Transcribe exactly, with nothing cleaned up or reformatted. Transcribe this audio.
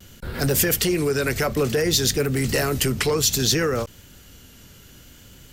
And the fifteen within a couple of days is going to be down to close to zero.